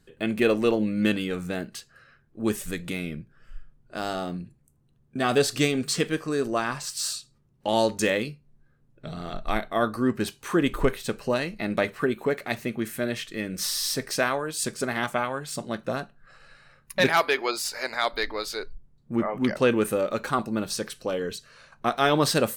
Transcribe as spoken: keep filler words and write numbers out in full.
and get a little mini event with the game. Um, now, this game typically lasts all day. Uh, our, our group is pretty quick to play, and by pretty quick, I think we finished in six hours, six and a half hours, something like that. And the, how big was and how big was it? We okay. we played with a, a complement of six players. I, I almost hit a